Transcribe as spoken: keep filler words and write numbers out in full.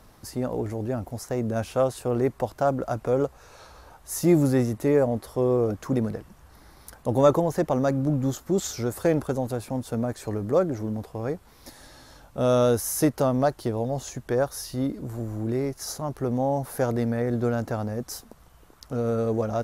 aussi aujourd'hui un conseil d'achat sur les portables Apple si vous hésitez entre tous les modèles. Donc on va commencer par le MacBook douze pouces. Je ferai une présentation de ce Mac sur le blog, je vous le montrerai. Euh, c'est un Mac qui est vraiment super si vous voulez simplement faire des mails, de l'internet, euh, voilà,